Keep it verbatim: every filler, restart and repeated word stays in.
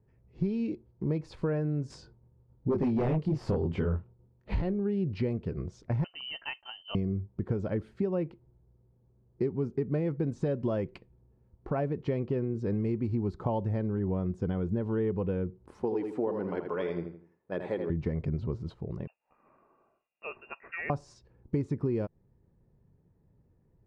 He makes friends with a Yankee soldier, Henry Jenkins. I have the name because I feel like it was. It may have been said like Private Jenkins, and maybe he was called Henry once, and I was never able to fully form in my brain that Henry Jenkins was his full name. Basically, a